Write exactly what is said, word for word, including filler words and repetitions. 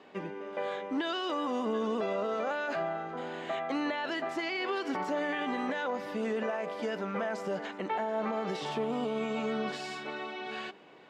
No, and now the tables have turned, and now I feel like you're the master and I'm on the strings.